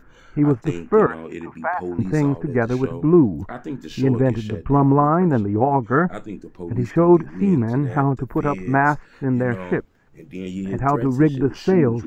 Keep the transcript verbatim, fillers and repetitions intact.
He was think, the first you know, to fasten things together with glue. I think the he invented the plumb line and the auger, I think the and he showed seamen how to put up masts in their know, ships and, and how to rig the sails